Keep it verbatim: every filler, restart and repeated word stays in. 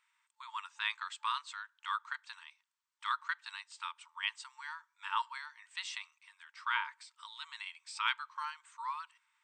We want to thank our sponsor, Dark Kryptonite. Dark Kryptonite stops ransomware, malware, and phishing in their tracks, eliminating cybercrime, fraud,